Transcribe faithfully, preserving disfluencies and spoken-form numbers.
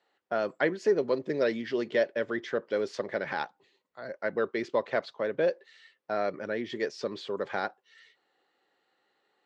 Um, I would say the one thing that I usually get every trip, though, is some kind of hat. I, I wear baseball caps quite a bit, um, and I usually get some sort of hat.